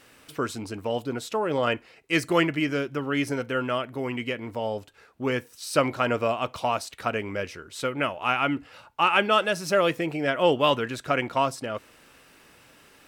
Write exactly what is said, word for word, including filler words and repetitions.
person's involved in a storyline is going to be the, the reason that they're not going to get involved with some kind of a, a cost-cutting measure. So no, I, I'm I'm not necessarily thinking that, oh, well, they're just cutting costs now.